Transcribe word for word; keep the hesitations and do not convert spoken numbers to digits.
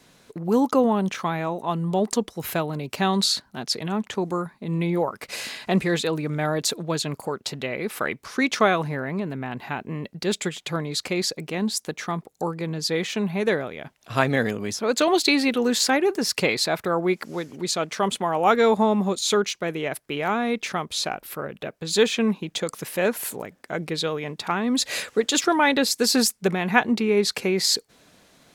will go on trial on multiple felony counts. That's in October in New York. N P R's Ilya Meritz was in court today for a pretrial hearing in the Manhattan District Attorney's case against the Trump Organization. Hey there, Ilya. Hi, Mary Louise. So it's almost easy to lose sight of this case. After a week, we saw Trump's Mar-a-Lago home searched by the F B I. Trump sat for a deposition. He took the fifth, like a gazillion times. Just remind us, this is the Manhattan D A's case.